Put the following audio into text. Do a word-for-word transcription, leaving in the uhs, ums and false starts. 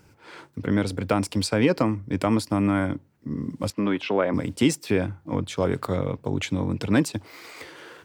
например, с Британским советом, и там основное, основное желаемое действие от человека, полученного в интернете,